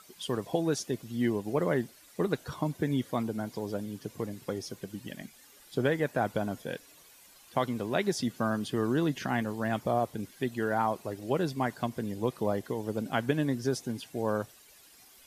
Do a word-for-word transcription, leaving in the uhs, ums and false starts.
sort of holistic view of what do I, what are the company fundamentals I need to put in place at the beginning. So they get that benefit. Talking to legacy firms who are really trying to ramp up and figure out, like, what does my company look like over the, I've been in existence for